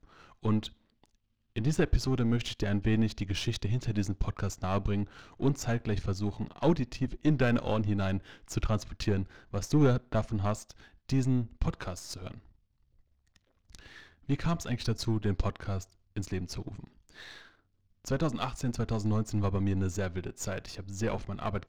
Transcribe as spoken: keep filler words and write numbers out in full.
Und in dieser Episode möchte ich dir ein wenig die Geschichte hinter diesem Podcast nahebringen und zeitgleich versuchen, auditiv in deine Ohren hinein zu transportieren, was du davon hast, diesen Podcast zu hören. Wie kam es eigentlich dazu, den Podcast ins Leben zu rufen? zwanzig achtzehn, zwanzig neunzehn war bei mir eine sehr wilde Zeit. Ich habe sehr auf meinen Arbeit,